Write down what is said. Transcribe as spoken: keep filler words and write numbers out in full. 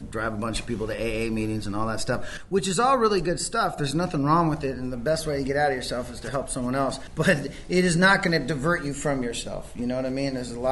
drive a bunch of people to A A meetings and all that stuff, which is all really good stuff. There's nothing wrong with it, and the best way to get out of yourself is to help someone else. But it is not going to divert you from yourself. You know what I mean? There's a lot